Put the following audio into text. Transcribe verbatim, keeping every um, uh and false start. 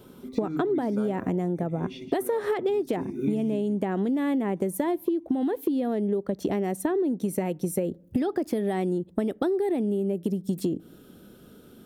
wa ambaliya a nan gaba. Ƙasar Haɗeja yanayin damuna na da zafi kuma mafi yawan lokaci ana samun gizagizai. Lokacin rani wani ɓangaren ne na girgije.